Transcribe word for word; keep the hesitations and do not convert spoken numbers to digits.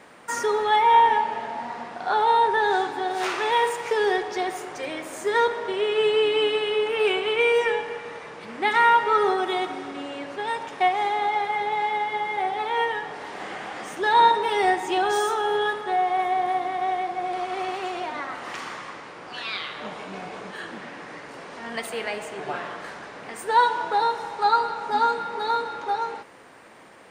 Swear all of the rest could just disappear, and I wouldn't even care as long as you're there. Nasira yung sila. As long, long, long, long, long, long.